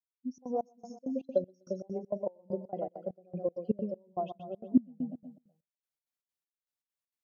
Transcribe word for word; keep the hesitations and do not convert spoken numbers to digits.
Не согласна с тем, что вы сказали по поводу порядка доработки этого важного документа.